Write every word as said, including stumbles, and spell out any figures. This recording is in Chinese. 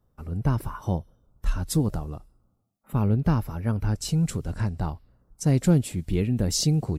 法轮大法后，他做到了。法轮大法让他清楚地看到，在赚取别人的辛苦